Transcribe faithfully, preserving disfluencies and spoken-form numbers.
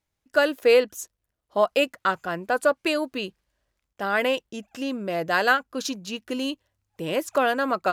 Michael Phelps हो एक आकांताचो पेंवपी. ताणें इतलीं मेदालां कशीं जिखलीं तेंच कळना म्हाका.